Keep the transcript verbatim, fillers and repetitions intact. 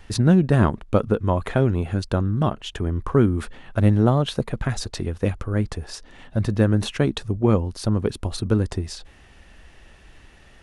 There's no doubt but that Marconi has done much to improve and enlarge the capacity of the apparatus and to demonstrate to the world some of its possibilities.